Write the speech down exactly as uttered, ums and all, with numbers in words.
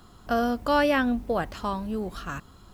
เออก็ยังปวดท้องอยู่ค่ะ